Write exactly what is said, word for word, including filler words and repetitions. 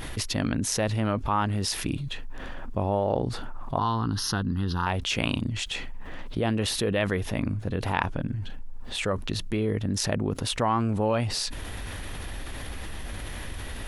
raised him and set him upon his feet. Behold, all on a sudden his eye changed. He understood everything that had happened, stroked his beard, and said with a strong voice,